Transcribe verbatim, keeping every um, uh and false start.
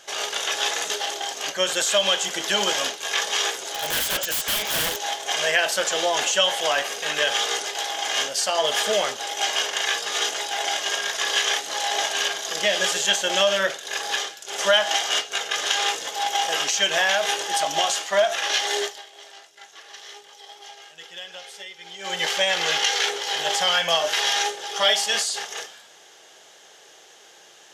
because there's so much you could do with them. And they're such a staple, and they have such a long shelf life in the, in the solid form. Again, this is just another prep that you should have. It's a must prep. And it can end up saving you and your family in a time of crisis